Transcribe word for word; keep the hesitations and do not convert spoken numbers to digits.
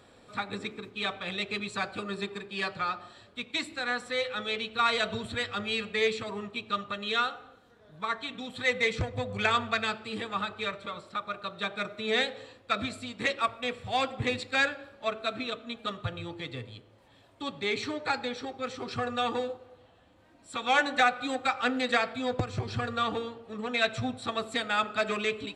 का जिक्र किया, पहले के भी साथियों ने जिक्र किया था कि किस तरह से अमेरिका या दूसरे अमीर देश और उनकी कंपनियां बाकी दूसरे देशों को गुलाम बनाती हैं, वहां की अर्थव्यवस्था पर कब्जा करती हैं, कभी सीधे अपने फौज भेजकर और कभी अपनी कंपनियों के जरिए। तो देशों का देशों पर शोषण ना हो, सवर्ण जातियों का अन्य जातियों पर शोषण ना हो। उन्होंने अछूत समस्या नाम का जो लेख लिखा